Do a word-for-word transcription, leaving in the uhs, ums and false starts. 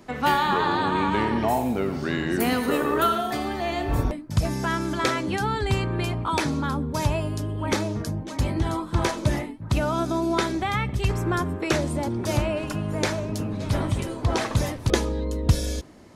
Rolling on the river. Say we're rolling. If I'm blind, you'll lead me on my way. In no hurry. You're the one that keeps my fears at bay.